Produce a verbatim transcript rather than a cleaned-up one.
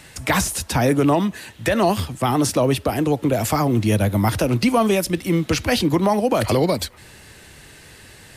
Gast teilgenommen. Dennoch waren es, glaube ich, beeindruckende Erfahrungen, die er da gemacht hat. Und die wollen wir jetzt mit ihm besprechen. Guten Morgen, Robert. Hallo, Robert.